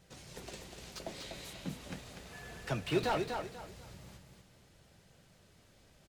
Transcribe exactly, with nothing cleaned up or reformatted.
Computer. Computer.